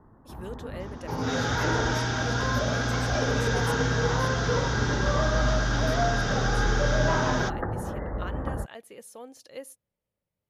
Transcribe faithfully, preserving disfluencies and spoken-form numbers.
Ich virtuell mit der ein bisschen anders, als sie es sonst ist.